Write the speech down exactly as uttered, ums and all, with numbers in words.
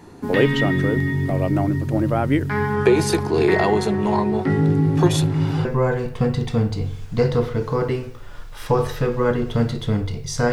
I believe it's untrue because I've known him for twenty-five years. Basically, I was a normal person. February twenty twenty. Date of recording, fourth February twenty twenty.